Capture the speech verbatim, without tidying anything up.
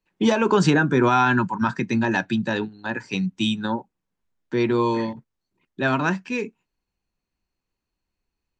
Y ya lo consideran peruano, por más que tenga la pinta de un argentino, pero la verdad es que